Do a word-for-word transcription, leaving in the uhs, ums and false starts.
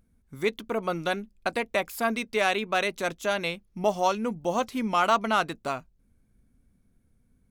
ਵਿੱਤ ਪ੍ਰਬੰਧਨ ਅਤੇ ਟੈਕਸਾਂ ਦੀ ਤਿਆਰੀ ਬਾਰੇ ਚਰਚਾ ਨੇ ਮਾਹੌਲ ਨੂੰ ਬਹੁਤ ਹੀ ਮਾੜਾ ਬਣਾ ਦਿੱਤਾ।